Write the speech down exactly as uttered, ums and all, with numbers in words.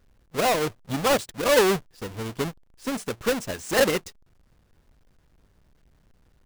"Well, you must go," said Hinikin, "since the prince has said it."